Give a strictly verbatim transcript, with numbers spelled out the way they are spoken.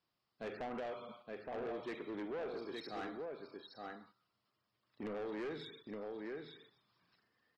I found out I found out who Jacob really was at this time. Was at this time. You know who he is? You know who he is?